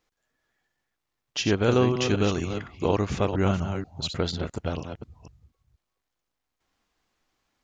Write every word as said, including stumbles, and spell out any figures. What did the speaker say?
Chiavello Chiavelli, lord of Fabriano, was present at the battle.